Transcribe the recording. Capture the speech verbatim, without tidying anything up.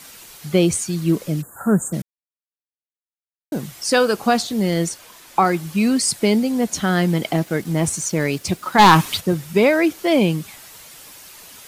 they see you in person. So the question is, are you spending the time and effort necessary to craft the very thing